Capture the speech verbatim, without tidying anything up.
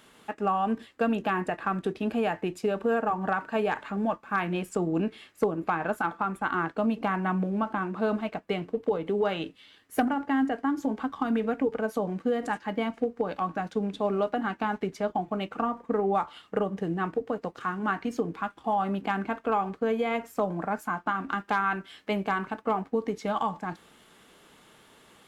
แวดล้อมก็มีการจัดทำจุดทิ้งขยะติดเชื้อเพื่อรองรับขยะทั้งหมดภายในศูนย์ส่วนฝ่ายรักษาความสะอาดก็มีการนำมุ้งมากางเพิ่มให้กับเตียงผู้ป่วยด้วยสำหรับการจัดตั้งศูนย์พักคอยมีวัตถุประสงค์เพื่อจะคัดแยกผู้ป่วยออกจากชุมชนลดปัญหาการติดเชื้อของคนในครอบครัวรวมถึงนำผู้ป่วยตกค้างมาที่ศูนย์พักคอยมีการคัดกรองเพื่อแยกส่งรักษาตามอาการเป็นการคัดกรองผู้ติดเชื้อออกจาก